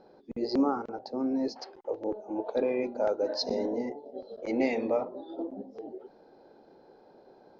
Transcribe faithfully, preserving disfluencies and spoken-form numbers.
Bizimana Theoneste avuka mu Karere ka Gakenke I Nemba